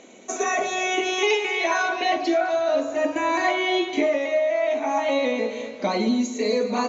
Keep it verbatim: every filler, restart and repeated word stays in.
कैसे